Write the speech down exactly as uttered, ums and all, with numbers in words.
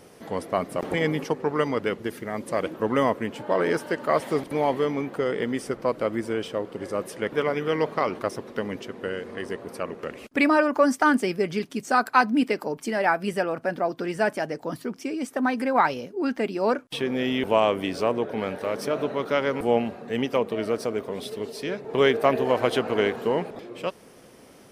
Constanța. Nu e nicio problemă de, de finanțare. Problema principală este că astăzi nu avem încă emise toate avizele și autorizațiile de la nivel local ca să putem începe execuția lucrării. Primarul Constanței, Virgil Chițac, admite că obținerea avizelor pentru autorizația de construcție este mai greoaie. Ulterior, C N I va aviza documentația, după care vom emite autorizația de construcție, proiectantul va face proiectul și